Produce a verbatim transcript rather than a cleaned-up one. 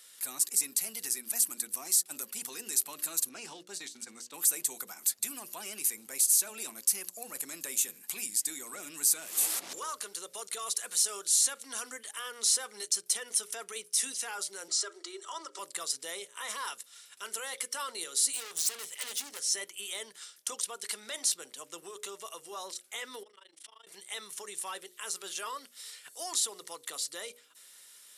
Podcast is intended as investment advice, and the people in this podcast may hold positions in the stocks they talk about. Do not buy anything based solely on a tip or recommendation. Please do your own research. Welcome to the podcast, episode seven hundred seven. It's the tenth of February two thousand seventeen. On the podcast today, I have Andrea Cattaneo, C E O of Zenith Energy, that's Z E N, talks about the commencement of the workover of wells M one ninety-five and M forty-five in Azerbaijan. Also on the podcast today,